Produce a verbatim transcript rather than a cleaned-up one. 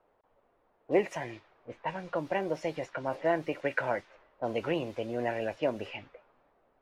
Wilson, estaban comprando sellos como Atlantic Records, donde Green tenía una relación vigente.